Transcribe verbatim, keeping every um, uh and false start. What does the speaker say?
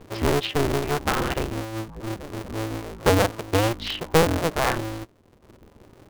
tension in your body. And with each in-breath,